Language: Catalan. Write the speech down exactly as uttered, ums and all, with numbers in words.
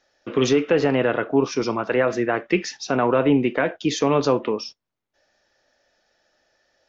Si el projecte genera recursos o materials didàctics, se n'haurà d'indicar qui són els autors.